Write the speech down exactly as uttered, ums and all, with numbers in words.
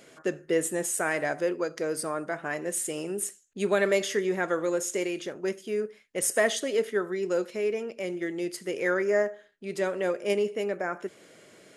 the business side of it, what goes on behind the scenes. You want to make sure you have a real estate agent with you, especially if you're relocating and you're new to the area. You don't know anything about the